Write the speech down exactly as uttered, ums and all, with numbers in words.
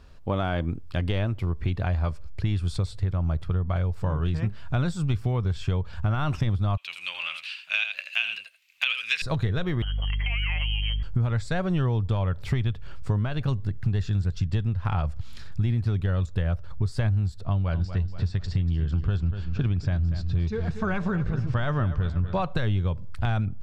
Well, I'm again to repeat, I have please resuscitate on my Twitter bio for okay. a reason, and this was before this show, and Anne claims not to have known it. Uh, and uh, this, okay, let me read. Who had her seven-year-old daughter treated for medical d- conditions that she didn't have, leading to the girl's death, was sentenced on Wednesday, on Wednesday to sixteen years in prison. Should have been sentenced to, to forever in prison. Forever in prison. But there you go. Um,